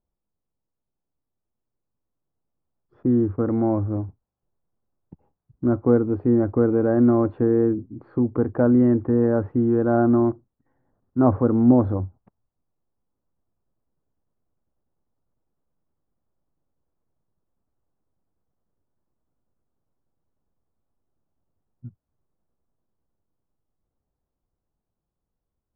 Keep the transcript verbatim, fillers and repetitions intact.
Sí, fue hermoso. Me acuerdo, sí, me acuerdo, era de noche, súper caliente, así verano. No, fue hermoso.